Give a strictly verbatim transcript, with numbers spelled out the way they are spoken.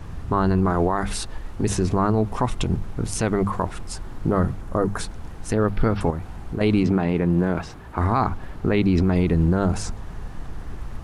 Mine and my wife's, Missus Lionel Crofton of Seven Crofts, no, Oaks, Sarah Purfoy, lady's maid and nurse. Ha ha, lady's maid and nurse.